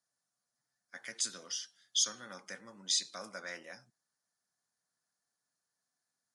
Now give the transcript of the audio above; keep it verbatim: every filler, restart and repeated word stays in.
Aquests dos són en el terme municipal d'Abella,